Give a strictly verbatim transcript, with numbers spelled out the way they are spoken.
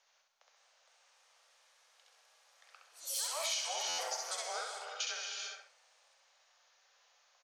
Давай включай.